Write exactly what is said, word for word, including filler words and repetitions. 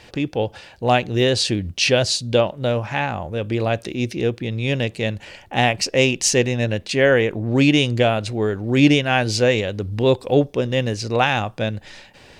People like this who just don't know how. They'll be like the Ethiopian eunuch in Acts eight, sitting in a chariot, reading God's word, reading Isaiah, the book opened in his lap, and